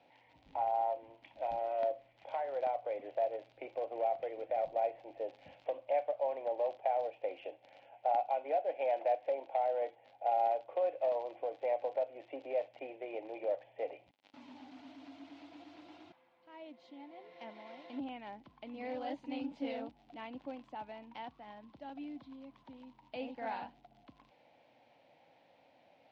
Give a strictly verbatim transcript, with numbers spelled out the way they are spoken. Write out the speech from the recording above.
um, uh, pirate operators, that is, people who operated without licenses, from ever owning a low power station. Uh, on the other hand, that same pirate uh, could own, for example, W C B S T V in New York City. Hi, it's Shannon, Emily, and Hannah, and you're, you're listening, listening to ninety point seven F M W G X B Acra.